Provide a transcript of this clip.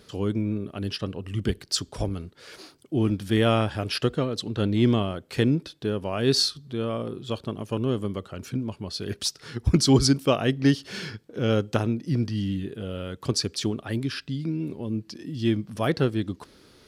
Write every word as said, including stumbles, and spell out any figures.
Zeugen an den Standort Lübeck zu kommen. Und wer Herrn Stöcker als Unternehmer kennt, der weiß, der sagt dann einfach, naja, wenn wir keinen finden, machen wir es selbst. Und so sind wir eigentlich äh, dann in die äh, Konzeption eingestiegen. Und je weiter wir gekommen